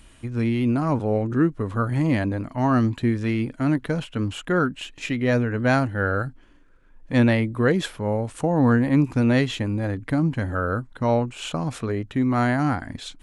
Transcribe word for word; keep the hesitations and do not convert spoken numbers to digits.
the novel droop of her hand and arm to the unaccustomed skirts she gathered about her, and a graceful forward inclination that had come to her, called softly to my eyes.